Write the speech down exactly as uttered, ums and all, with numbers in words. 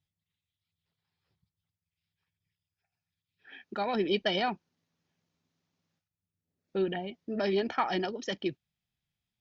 Có bảo hiểm y tế không? Ừ đấy, bảo hiểm nhân thọ thì nó cũng sẽ kiểu